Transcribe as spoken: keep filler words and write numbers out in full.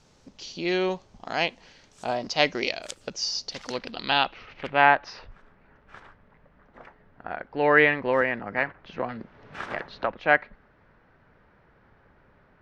Q. Alright. Uh, Integria. Let's take a look at the map for that. Uh, Glorian, Glorian, okay. Just want to yeah, just double check.